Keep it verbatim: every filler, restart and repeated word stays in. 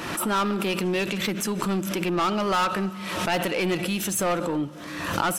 Maßnahmen gegen mögliche zukünftige Mangellagen bei der Energieversorgung. Als